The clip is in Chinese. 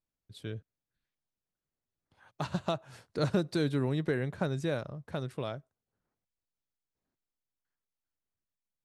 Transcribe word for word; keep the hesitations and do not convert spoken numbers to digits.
去啊，对对，就容易被人看得见啊，看得出来。